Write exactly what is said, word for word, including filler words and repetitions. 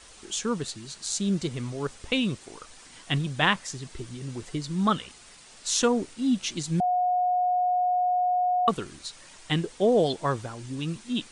services seem to him worth paying for, and he backs his opinion with his money. So each is others, and all are valuing each.